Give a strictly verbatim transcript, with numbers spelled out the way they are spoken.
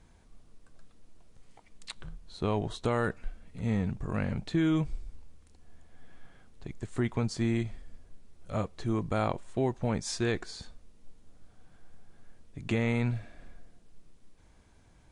So we'll start in param two, take the frequency up to about four point six, the gain